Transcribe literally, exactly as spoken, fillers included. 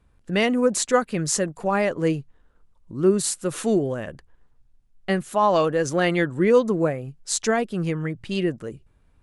The man who had struck him said quietly, "Loose the fool, Ed," and followed as Lanyard reeled away, striking him repeatedly.